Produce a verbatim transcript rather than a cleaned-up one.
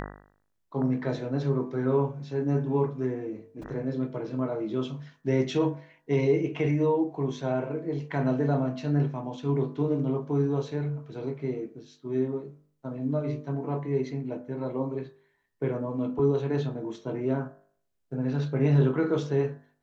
Comunicaciones Europeo, ese network de, de trenes me parece maravilloso. De hecho, eh, he querido cruzar el Canal de la Mancha en el famoso Eurotúnel, no lo he podido hacer, a pesar de que pues, estuve también una visita muy rápida, hice Inglaterra, a Londres, pero no, no he podido hacer eso, me gustaría tener esa experiencia. Yo creo que a usted